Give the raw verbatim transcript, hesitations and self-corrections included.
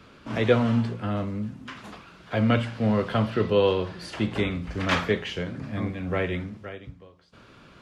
I don't, um, I'm much more comfortable speaking through my fiction and, and writing, writing books.